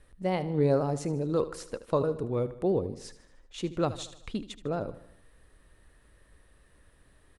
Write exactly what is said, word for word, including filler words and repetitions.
Then, realizing the looks that followed the word boys, she blushed peach blow.